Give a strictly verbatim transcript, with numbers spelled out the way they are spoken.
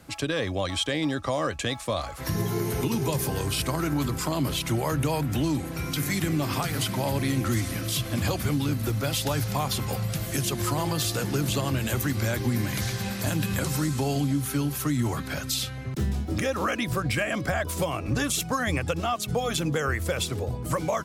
Today while you stay in your car at Take Five. Blue Buffalo started with a promise to our dog Blue to feed him the highest quality ingredients and help him live the best life possible. It's a promise that lives on in every bag we make and every bowl you fill for your pets. Get ready for jam-packed fun this spring at the Knott's Boysenberry Festival. From March